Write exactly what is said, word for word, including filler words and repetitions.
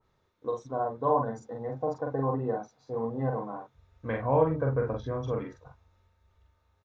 Los galardones en estas categorías se unieron a: Mejor Interpretación Solista.